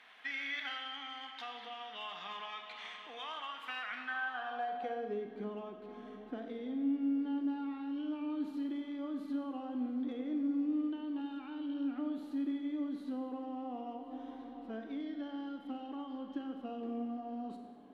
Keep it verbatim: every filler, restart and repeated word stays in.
أنقض ظهرك ورفعنا لك ذكرك فإن مع العسر يسرا إن مع العسر يسرا فإذا فرغت فانصب